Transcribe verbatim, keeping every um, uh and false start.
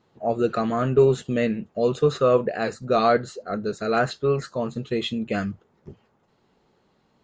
of the commando's men also served as guards at the Salaspils concentration camp.